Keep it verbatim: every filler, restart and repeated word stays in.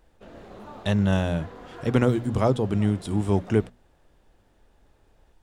En uh, ik ben überhaupt al benieuwd hoeveel club